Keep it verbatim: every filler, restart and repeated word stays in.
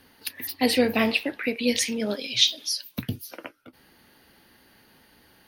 As revenge for previous humiliations.